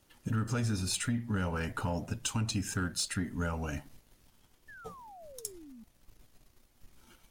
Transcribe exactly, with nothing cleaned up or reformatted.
It replaces a street railway called the Twenty-third Street Railway.